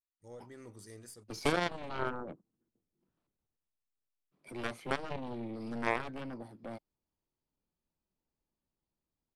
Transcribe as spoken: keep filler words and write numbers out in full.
هو منه جزئين لسه بس الجزء هي التاني نازل. ال- الأفلام من النوعية دي أنا بحبها.